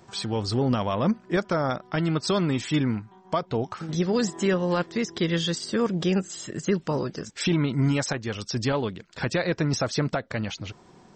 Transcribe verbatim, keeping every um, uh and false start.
всего взволновало. Это анимационный фильм «Поток». Его сделал латвийский режиссер Гинс Зилпалудис. В фильме не содержатся диалоги. Хотя это не совсем так, конечно же.